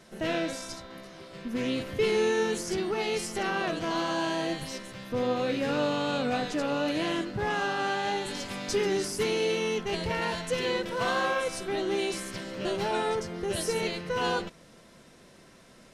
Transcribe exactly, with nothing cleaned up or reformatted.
thirst, refuse to waste our lives, for you're our joy and prize, to see the captive hearts released, the hurt, the sick, the